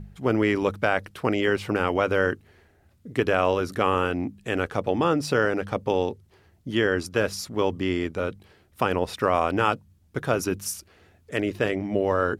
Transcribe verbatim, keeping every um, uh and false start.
when we look back twenty years from now, whether Goodell is gone in a couple months or in a couple years, this will be the final straw, not because it's anything more